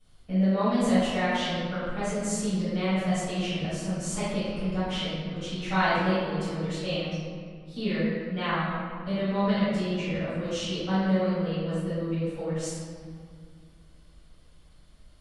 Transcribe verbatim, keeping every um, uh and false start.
In the moment's abstraction, her presence seemed a manifestation of some psychic conduction which he tried lately to understand. Here, now, in a moment of danger of which she unknowingly was the moving force.